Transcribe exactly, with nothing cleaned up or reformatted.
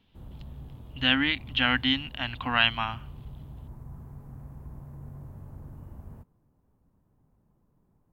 Derek, Geraldine, and Coraima.